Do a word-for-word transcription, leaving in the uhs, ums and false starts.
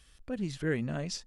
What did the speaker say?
but he's very nice.